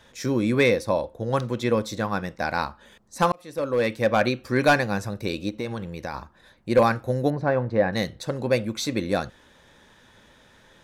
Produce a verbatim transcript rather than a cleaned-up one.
주의회에서 공원부지로 지정함에 따라 상업시설로의 개발이 불가능한 상태이기 때문입니다. 이러한 공공사용 제한은 천구백육십일 년